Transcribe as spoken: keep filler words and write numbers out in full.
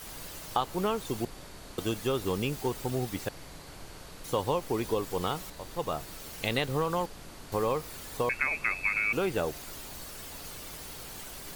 আপোনাৰ চুবুৰীত প্ৰযোজ্য জ'নিং কোডসমূহ বিচাৰি চহৰ পৰিকল্পনা অথবা এনেধৰণৰ ঘৰৰ লৈ যাওক।